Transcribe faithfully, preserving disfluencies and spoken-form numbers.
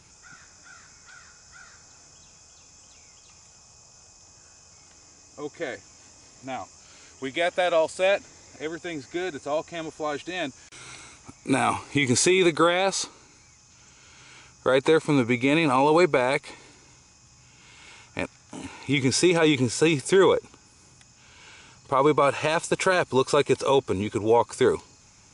Okay, now we got that all set. Everything's good. It's all camouflaged in. Now you can see the grass right there from the beginning all the way back, and you can see how you can see through it. Probably about half the trap looks like it's open. You could walk through.